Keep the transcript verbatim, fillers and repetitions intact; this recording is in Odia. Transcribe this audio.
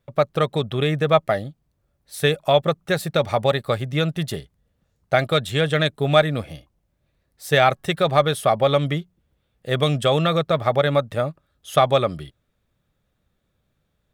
ମହାପାତ୍ରକୁ ଦୂରେଇ ଦେବାପାଇଁ ସେ ଅପ୍ରତ୍ୟାଶିତ ଭାବରେ କହିଦିଅନ୍ତି ଯେ ତାଙ୍କ ଝିଅ ଜଣେ କୁମାରୀ ନୁହେଁ, ସେ ଆର୍ଥିକ ଭାବେ ସ୍ୱାବଲମ୍ବୀ ଏବଂ ଯୌନଗତ ଭାବରେ ମଧ୍ୟ ସ୍ୱାବଲମ୍ବୀ ।